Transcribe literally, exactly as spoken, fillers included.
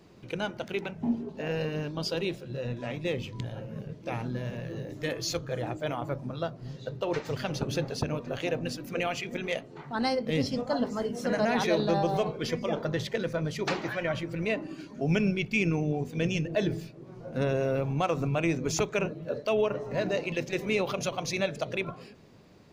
كلام تقريبا مصاريف العلاج تاع داء السكري عافانا وعافاكم الله تطورت في الخمسه وسته سنوات الاخيره بنسبه ثمانية وعشرين بالمئة. معناها قداش يتكلف مريض السكري على بالضبط باش نقول لك قداش يتكلف. اما شوف انت ثمانية وعشرين بالمئة ومن مئتين وثمانين ألف مرض مريض بالسكر تطور هذا الى ثلاثمئة وخمسة وخمسين ألف تقريبا.